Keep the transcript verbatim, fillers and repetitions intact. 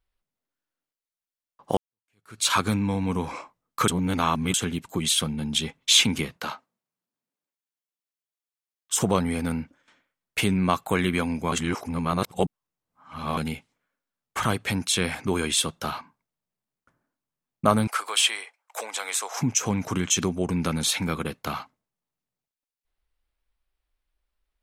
어떻게 그 작은 몸으로 그 솟는 아미옷을 입고 있었는지 신기했다. 소반 위에는 빈 막걸리 병과 일구름 하나 업, 아니, 프라이팬째 놓여 있었다. 나는 그것이 공장에서 훔쳐온 굴일지도 모른다는 생각을 했다.